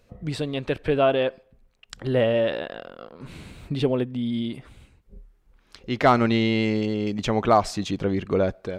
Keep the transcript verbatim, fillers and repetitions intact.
bisogna interpretare le, diciamo, le di... i canoni, diciamo, classici, tra virgolette.